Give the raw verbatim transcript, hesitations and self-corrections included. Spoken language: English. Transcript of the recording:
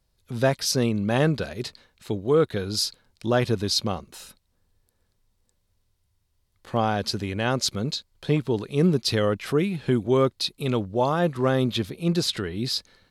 vaccine mandate for workers later this month. Prior to the announcement, people in the Territory who worked in a wide range of industries